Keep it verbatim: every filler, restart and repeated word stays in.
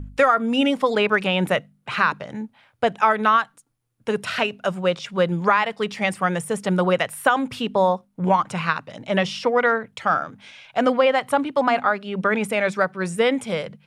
there are meaningful labor gains that happen, but are not the type of which would radically transform the system the way that some people want to happen in a shorter term. And the way that some people might argue Bernie Sanders represented